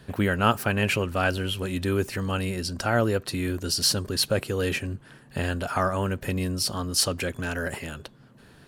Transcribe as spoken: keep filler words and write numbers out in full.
We are not financial advisors. What you do with your money is entirely up to you. This is simply speculation and our own opinions on the subject matter at hand.